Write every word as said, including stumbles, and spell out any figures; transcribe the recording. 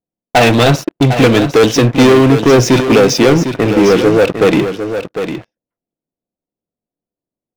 Además, implementó el sentido único de circulación en diversas arterias.